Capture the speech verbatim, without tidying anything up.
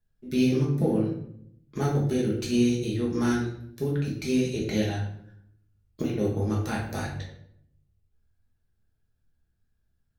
Pii mapol ma gubedo tye i yub man pud gitye i tela me lobo mapatpat.